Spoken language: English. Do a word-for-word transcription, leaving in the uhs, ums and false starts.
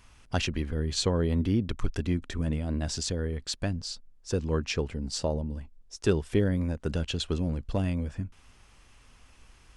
"I should be very sorry indeed to put the Duke to any unnecessary expense," said Lord Chiltern solemnly, still fearing that the Duchess was only playing with him.